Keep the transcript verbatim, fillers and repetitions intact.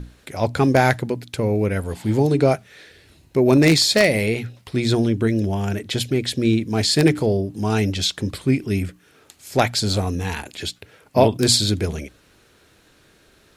I'll come back about the toe, whatever. If we've only got, but when they say, please only bring one, it just makes me, my cynical mind just completely flexes on that. Just, oh, well, this is a billing.